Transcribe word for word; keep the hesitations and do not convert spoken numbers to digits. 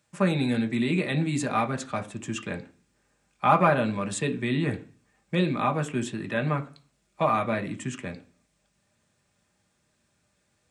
Fagforeningerne ville ikke anvise arbejdskraft til Tyskland. Arbejderne måtte selv vælge mellem arbejdsløshed i Danmark og arbejde i Tyskland.